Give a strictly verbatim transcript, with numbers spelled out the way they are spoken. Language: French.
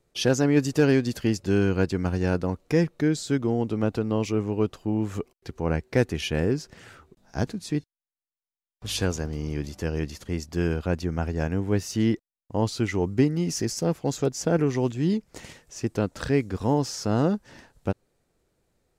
Chers amis auditeurs et auditrices de Radio Maria, dans quelques secondes maintenant, je vous retrouve pour la catéchèse. À tout de suite. Chers amis auditeurs et auditrices de Radio Maria, nous voici en ce jour béni. C'est Saint François de Sales aujourd'hui. C'est un très grand saint.